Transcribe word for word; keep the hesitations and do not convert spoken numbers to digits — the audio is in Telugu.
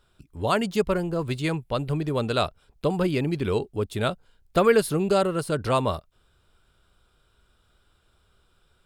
వాణిజ్యపరంగా విజయం పంతొమ్మిది వందల తొంభై ఎనిమిదిలో వచ్చిన తమిళ శృంగార రస డ్రామా.